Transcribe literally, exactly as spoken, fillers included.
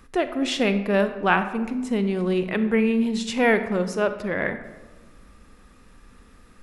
said Grushenka, laughing continually and bringing his chair close up to her.